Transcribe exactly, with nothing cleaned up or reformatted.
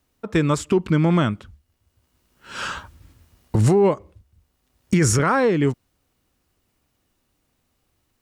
Наступний момент. В Ізраїлі